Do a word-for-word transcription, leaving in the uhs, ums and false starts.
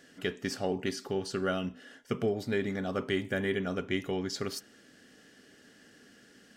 get this whole discourse around the Bulls needing another big, they need another big, all this sort of stuff.